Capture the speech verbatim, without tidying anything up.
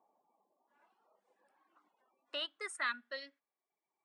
Take the sample